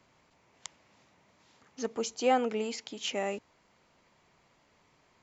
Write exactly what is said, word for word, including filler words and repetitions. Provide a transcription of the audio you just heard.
запусти английский чай